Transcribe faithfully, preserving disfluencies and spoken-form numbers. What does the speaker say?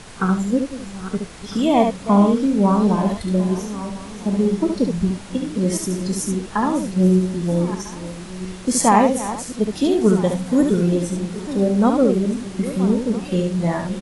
As it, if he had only one life to lose, then it would be interesting to see how brave he was. Besides, the king would have good reason to acknowledge him if he came down.